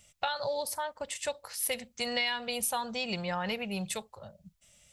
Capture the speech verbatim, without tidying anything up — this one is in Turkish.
Ben Oğuzhan Koç'u çok sevip dinleyen bir insan değilim ya. Ne bileyim çok